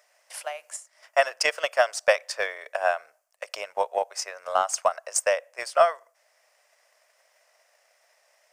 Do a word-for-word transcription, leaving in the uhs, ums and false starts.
flags. And it definitely comes back to, um, again, what, what we said in the last one, is that there's no